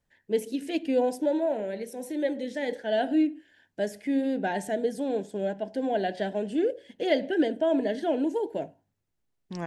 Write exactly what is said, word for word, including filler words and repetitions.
Mais ce qui fait qu'en ce moment, elle est censée même déjà être à la rue parce que bah, sa maison, son appartement, elle l'a déjà rendu et elle peut même pas emménager dans le nouveau, quoi. Ouais.